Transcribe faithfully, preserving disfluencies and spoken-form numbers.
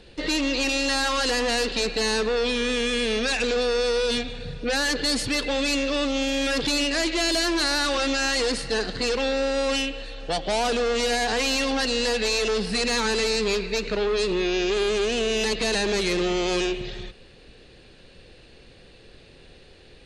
إلا ولها كتاب معلوم ما تسبق من أمة أجلها وما يستأخرون وقالوا يا أيها الذي نزل عليه الذكر إنك لمجنون